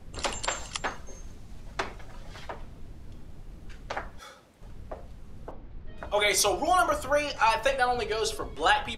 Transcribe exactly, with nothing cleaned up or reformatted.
Okay, so rule number three, I think that only goes for black people.